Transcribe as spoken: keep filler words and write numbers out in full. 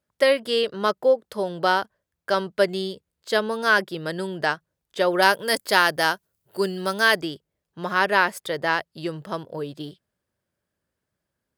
ꯁꯦꯛꯇꯔꯒꯤ ꯃꯀꯣꯛ ꯊꯣꯡꯕ ꯀꯝꯄꯅꯤ ꯆꯥꯝꯃꯉꯥꯒꯤ ꯃꯅꯨꯡꯗ ꯆꯥꯎꯔꯥꯛꯅ ꯆꯥꯗ ꯀꯨꯟꯃꯉꯥꯗꯤ ꯃꯍꯥꯔꯥꯁꯇ꯭ꯔꯗ ꯌꯨꯝꯐꯝ ꯑꯣꯏꯔꯤ꯫